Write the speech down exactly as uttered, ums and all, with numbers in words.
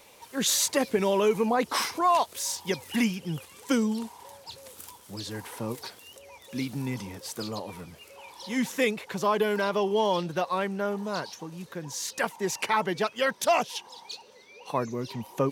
You're stepping all over my crops, you bleeding fool. Wizard folk. Bleeding idiots, the lot of them. You think, because I don't have a wand, that I'm no match? Well, you can stuff this cabbage up your tush. Hard-working folk